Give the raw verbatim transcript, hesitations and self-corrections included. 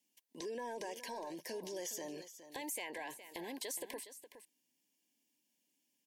Blue Nile dot com, code LISTEN. I'm Sandra, and I'm just the... Prof-